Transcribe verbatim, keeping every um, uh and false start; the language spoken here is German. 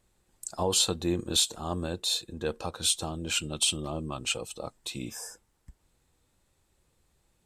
Außerdem ist Ahmed in der pakistanischen Nationalmannschaft aktiv.